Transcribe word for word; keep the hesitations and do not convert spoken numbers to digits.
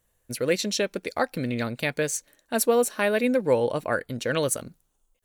its relationship with the art community on campus, as well as highlighting the role of art in journalism.